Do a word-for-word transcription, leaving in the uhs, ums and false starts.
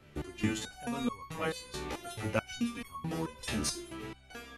produced at ever lower prices as productions become more intensive.